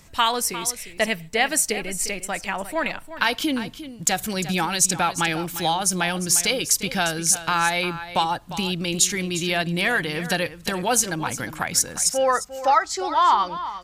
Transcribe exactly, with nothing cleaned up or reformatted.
policies, policies that have devastated, devastated states like California. Like California. I can, I can definitely be honest be about my own flaws and my own mistakes because, because I bought the mainstream media narrative that it, there wasn't a migrant crisis. For far too long,